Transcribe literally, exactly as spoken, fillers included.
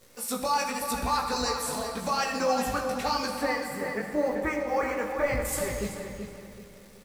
Surviving this apocalypse, dividing those with the common sense, and four big boy in the fence.